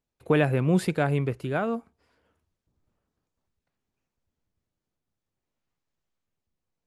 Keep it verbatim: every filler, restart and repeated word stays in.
¿Escuelas de música has investigado?